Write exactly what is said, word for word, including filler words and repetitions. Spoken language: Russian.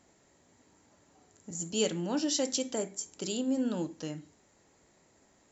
сбер можешь отчитать три минуты